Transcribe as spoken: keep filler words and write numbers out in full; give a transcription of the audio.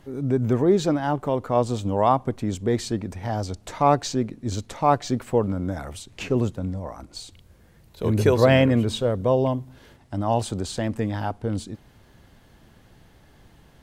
The, the reason alcohol causes neuropathy is basically it has a toxic, is a toxic for the nerves. It kills the neurons. So in it the kills brain, the in the cerebellum, and also the same thing happens.